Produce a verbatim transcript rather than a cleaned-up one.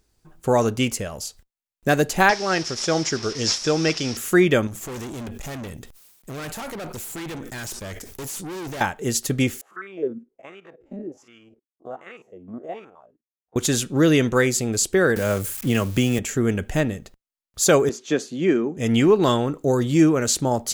for all the details. Now, the tagline for Film Trooper is filmmaking freedom for the independent. And when I talk about the freedom aspect, it's really that, is to be free of any dependency or anything, or anyone, which is really embracing the spirit of, you know, being a true independent. So it's just you and you alone, or you and a small